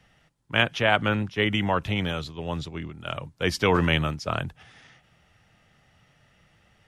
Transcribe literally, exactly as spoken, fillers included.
Matt Chapman, J D Martinez are the ones that we would know. They still remain unsigned.